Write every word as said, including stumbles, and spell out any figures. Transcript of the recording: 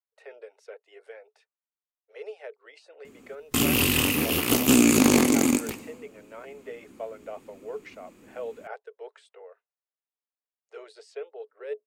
attendance at the event. Many had recently begun after attending a nine-day Falun Dafa workshop held at the bookstore. Those assembled read